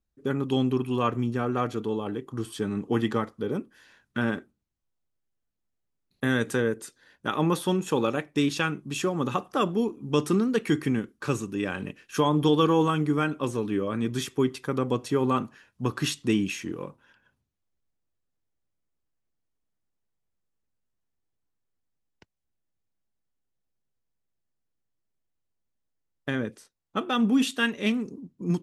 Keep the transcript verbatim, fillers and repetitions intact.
dondurdular milyarlarca dolarlık Rusya'nın, oligarkların. Ee, evet evet. Ya ama sonuç olarak değişen bir şey olmadı. Hatta bu Batı'nın da kökünü kazıdı yani. Şu an dolara olan güven azalıyor. Hani dış politikada Batı'ya olan bakış değişiyor. Evet. Ha ben bu işten en mutlu